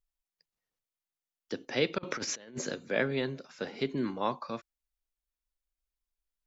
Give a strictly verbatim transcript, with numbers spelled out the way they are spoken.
The paper presents a variant of a hidden Markov